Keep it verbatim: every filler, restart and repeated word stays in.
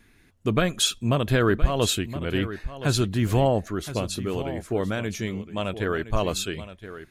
The bank's Monetary the bank's Policy Committee monetary policy has a devolved responsibility a devolved for managing monetary policy.